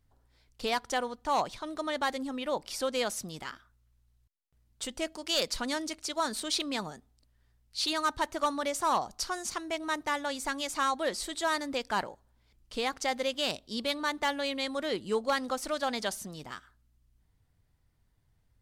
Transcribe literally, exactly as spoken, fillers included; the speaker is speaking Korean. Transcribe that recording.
계약자로부터 현금을 받은 혐의로 기소되었습니다. 주택국의 전현직 직원 수십 명은 시형 아파트 건물에서 천삼백만 달러 이상의 사업을 수주하는 대가로 계약자들에게 이백만 달러의 뇌물을 요구한 것으로 전해졌습니다.